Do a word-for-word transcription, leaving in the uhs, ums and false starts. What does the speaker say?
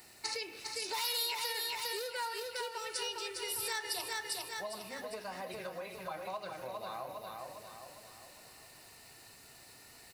Well, I'm here because I had to get away from my father for a while.